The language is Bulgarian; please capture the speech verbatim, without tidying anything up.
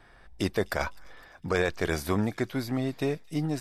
И така, бъдете разумни като змиите и не